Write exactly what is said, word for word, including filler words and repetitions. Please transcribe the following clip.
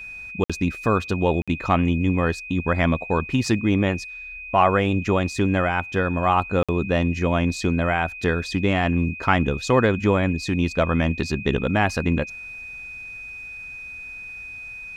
was the first of what will become the numerous Abraham Accord peace agreements. Bahrain joined soon thereafter. Morocco then joined soon thereafter. Sudan kind of, sort of joined. The Sudanese government is a bit of a mess. I think that's